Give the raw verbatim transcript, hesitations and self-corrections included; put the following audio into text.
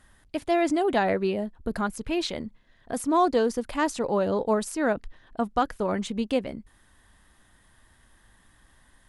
If there is no diarrhea, but constipation, a small dose of castor oil or syrup of buckthorn should be given.